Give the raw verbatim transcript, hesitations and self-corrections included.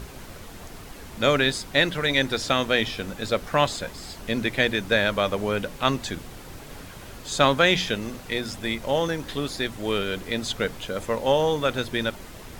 Notice entering into salvation is a process, indicated there by the word unto. Salvation is the all-inclusive word in Scripture for all that has been